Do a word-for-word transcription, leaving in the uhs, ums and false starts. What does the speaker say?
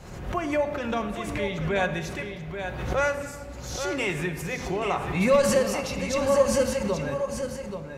Păi eu când am zis că ești băiat deștept, a zis, cine e Zevzecul ăla? Eu Zevzec și de ce mă rog Zevzec, domnule?